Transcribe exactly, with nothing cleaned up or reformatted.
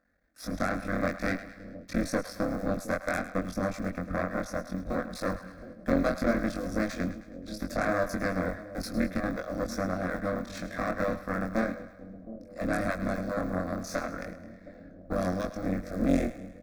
Sometimes we might take two steps forward, one step back, but as long as you're making progress, that's important. So going back to that visualization, just to tie it all together, this weekend, Alyssa and I are going to Chicago for an event, and I had my alarm run on Saturday. Well, luckily for me,